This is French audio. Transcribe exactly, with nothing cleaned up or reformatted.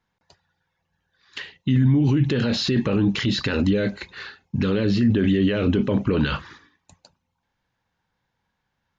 Il mourut terrassé par une crise cardiaque dans l'asile de vieillards de Pamplona.